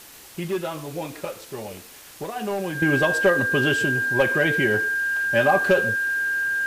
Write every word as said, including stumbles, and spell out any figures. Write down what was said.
He did on the one cut scrolling. What I normally do is I'll start in a position like right here, and I'll cut